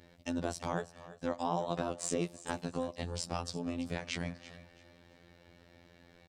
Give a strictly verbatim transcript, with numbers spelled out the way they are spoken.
And the best part? They're all about safe, ethical, and responsible manufacturing.